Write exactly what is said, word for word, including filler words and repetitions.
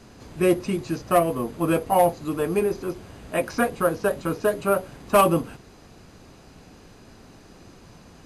their teachers tell them, or their pastors or their ministers, etc, etc, et cetera, tell them.